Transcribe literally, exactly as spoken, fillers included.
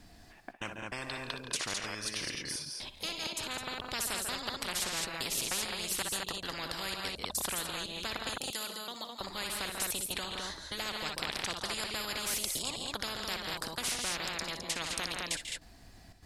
and abandoned Australia's dreams. این اتفاق پس از آن مطرح شد که اسرائیل نیز دیپلمات‌های استرالیایی برای دیدار با مقام‌های فلسطینی را لغو کرد تا به یادآوری این اقدام در واقع شرایط رفتن